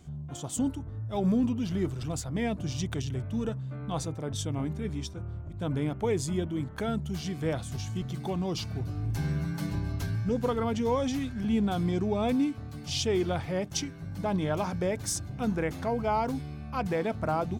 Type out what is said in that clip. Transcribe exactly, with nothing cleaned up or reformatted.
Nosso assunto é o mundo dos livros, lançamentos, dicas de leitura, nossa tradicional entrevista e também a poesia do Encantos Diversos. Fique conosco. No programa de hoje, Lina Meruane, Sheila Hett, Daniela Arbex, André Calgaro, Adélia Prado